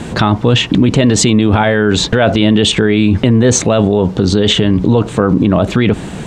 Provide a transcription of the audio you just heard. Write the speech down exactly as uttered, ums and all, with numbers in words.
accomplish. We tend to see new hires throughout the industry in this level of position look for, you know, a three to